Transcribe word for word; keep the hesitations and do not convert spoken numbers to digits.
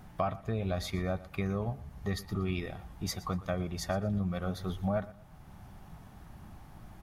Parte de la ciudad quedó destruida y se contabilizaron numerosos muertos.